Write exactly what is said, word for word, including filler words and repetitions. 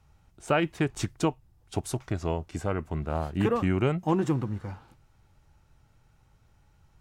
사이트에 직접 접속해서 기사를 본다. 이 비율은 어느 정도입니까?